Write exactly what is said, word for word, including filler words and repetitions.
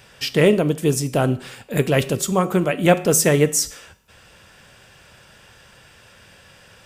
stellen, damit wir sie dann äh, gleich dazu machen können, weil ihr habt das ja jetzt